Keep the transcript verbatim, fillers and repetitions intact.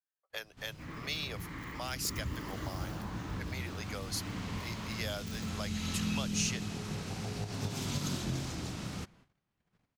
and and me, of my skeptical mind, immediately goes, yeah, the, like too much shit.